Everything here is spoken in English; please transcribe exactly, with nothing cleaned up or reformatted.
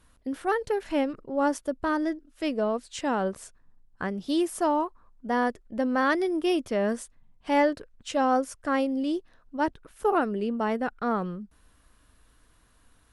In front of him was the pallid figure of Charles, and he saw that the man in gaiters held Charles kindly but firmly by the arm.